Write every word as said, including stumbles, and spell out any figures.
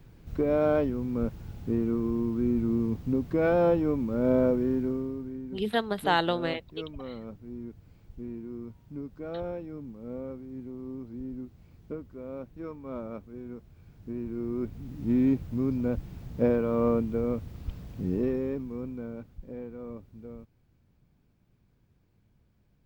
Kayuma, biru biru, no kayuma, biru biru, Gisa no masalo में kayuma, biru biru, no kayuma, biru biru, no kayuma, biru biru, imuna erondo, imuna erondo.